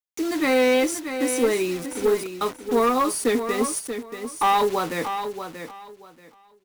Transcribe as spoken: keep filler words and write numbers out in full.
In the various facilities was a coral surface, all weathered.